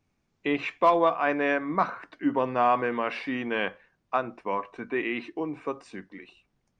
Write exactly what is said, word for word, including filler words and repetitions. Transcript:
Ich baue eine Machtübernahmemaschine, antwortete ich unverzüglich.